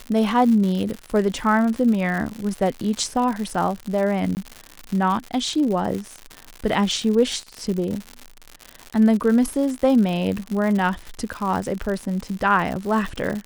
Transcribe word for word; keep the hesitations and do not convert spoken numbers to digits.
they had need, for the charm of the mirror was that each saw herself therein, not as she was, but as she wished to be. And the grimaces they made were enough to cause a person to die of laughter.